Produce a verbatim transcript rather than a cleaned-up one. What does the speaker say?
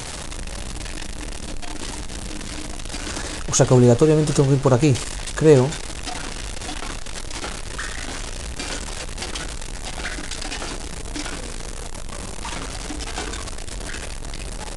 O sea que obligatoriamente tengo que ir por aquí, creo.